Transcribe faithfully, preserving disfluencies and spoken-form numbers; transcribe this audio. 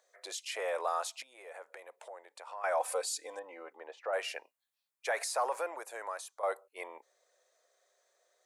Directors chair last year have been appointed to high office in the new administration. Jake Sullivan, with whom I spoke in